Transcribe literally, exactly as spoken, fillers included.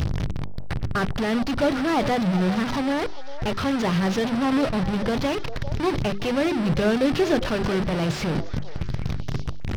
আটলাণ্টিকত হোৱা এটা ধুমুহাৰ সময়ত এখন জাহাজত হোৱা মোৰ অভিজ্ঞতাই মোক একেবাৰে ভিতৰলৈকে জঠৰ কৰি পেলাইছিল।